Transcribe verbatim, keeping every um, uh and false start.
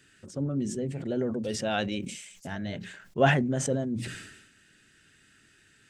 تصمم ازاي في خلال الربع ساعة دي؟ يعني واحد مثلا